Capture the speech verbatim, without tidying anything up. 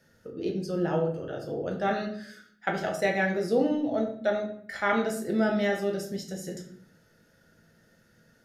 eben so laut oder so. Und dann habe ich auch sehr gern gesungen und dann kam das immer mehr so, dass mich das jetzt